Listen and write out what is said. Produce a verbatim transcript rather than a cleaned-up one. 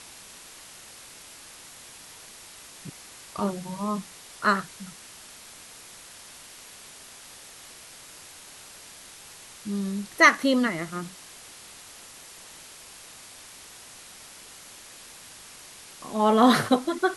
อ๋ออ่ะอืมจากทีมไหนอะคะอ๋อเหรอ